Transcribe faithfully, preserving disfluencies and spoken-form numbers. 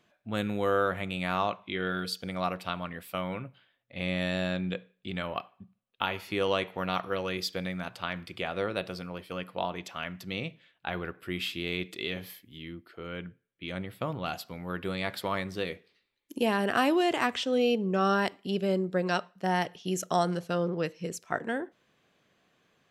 when we're hanging out, you're spending a lot of time on your phone. And, you know, I feel like we're not really spending that time together. That doesn't really feel like quality time to me. I would appreciate if you could be on your phone less when we're doing X, Y, and Z. Yeah, and I would actually not even bring up that he's on the phone with his partner.